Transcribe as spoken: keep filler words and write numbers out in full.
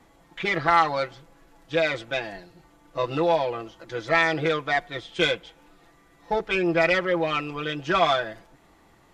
Kent Howard's jazz band of New Orleans to Zion Hill Baptist Church, hoping that everyone will enjoy